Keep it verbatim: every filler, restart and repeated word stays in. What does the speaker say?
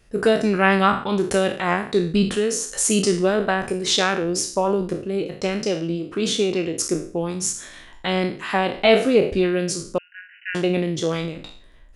The curtain rang up on the third act, and Beatrice, seated well back in the shadows, followed the play attentively, appreciated its good points, and had every appearance of both understanding and enjoying it.